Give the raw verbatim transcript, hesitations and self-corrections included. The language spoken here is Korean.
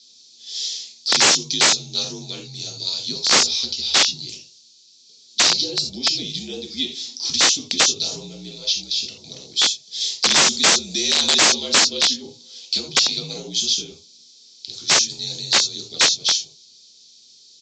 그리스도께서 나로 말미암아 역사하게 하신 일, 자기 안에서 무엇인가 일이 일어나는데 그게 그리스도께서 나로 말미암아 하신 것이라고 말하고 있어요. 그리스도께서 내 안에서 말씀하시고, 결국 제가 말하고 있었어요. 그리스도의 내 안에서 역 말씀하시고,